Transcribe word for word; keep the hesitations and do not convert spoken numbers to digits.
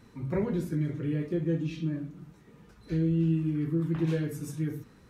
Проводятся мероприятия годичные, и выделяются средства